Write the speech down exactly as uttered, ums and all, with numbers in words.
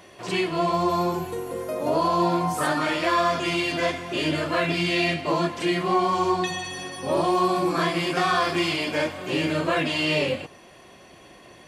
ஓம் சமயாதீத திருவடியே போற்றிவோம். ஓம் மனிதாதீத திருவடியே